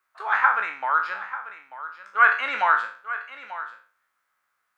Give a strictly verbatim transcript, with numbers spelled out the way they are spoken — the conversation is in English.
Do I have any margin? Do I have any margin? Do I have any margin? Do I have any margin?